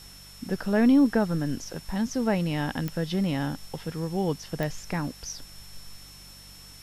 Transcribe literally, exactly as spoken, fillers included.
The colonial governments of Pennsylvania and Virginia offered rewards for their scalps.